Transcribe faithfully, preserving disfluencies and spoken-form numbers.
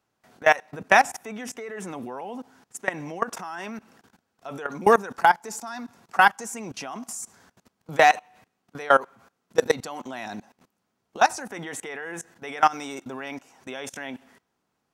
that the best figure skaters in the world spend more time of their more of their practice time practicing jumps that they are that they don't land. Lesser figure skaters, they get on the, the rink, the ice rink,